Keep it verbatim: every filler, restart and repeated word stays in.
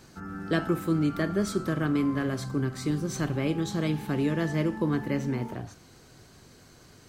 La profunditat de soterrament de les connexions de servei no serà inferior a zero coma tres metres.